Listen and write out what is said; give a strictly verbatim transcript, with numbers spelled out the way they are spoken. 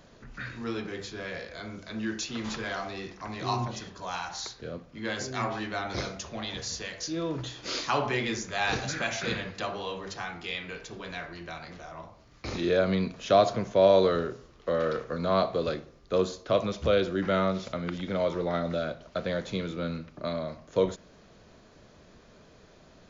really big today, and, and your team today on the on the Huge. offensive glass. Yep. You guys out rebounded them twenty to six. Huge. How big is that, especially in a double overtime game, to, to win that rebounding battle? Yeah, I mean, shots can fall or or or not, but like those toughness plays, rebounds, I mean, you can always rely on that. I think our team has been uh, focused